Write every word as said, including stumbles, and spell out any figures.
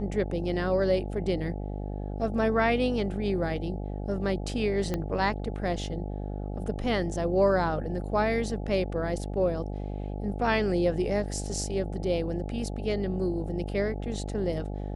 and dripping an hour late for dinner, of my writing and rewriting, of my tears and black depression, of the pens I wore out and the quires of paper I spoiled, and finally of the ecstasy of the day when the piece began to move and the characters to live,